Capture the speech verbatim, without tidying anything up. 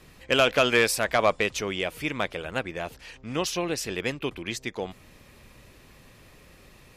El alcalde sacaba pecho y afirma que la Navidad no solo es el evento turístico